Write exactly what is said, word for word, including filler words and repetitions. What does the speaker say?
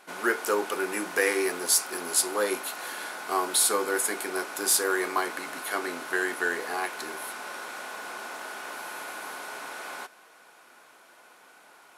ripped open a new bay in this in this lake. Um, so they're thinking that this area might be becoming very, very active.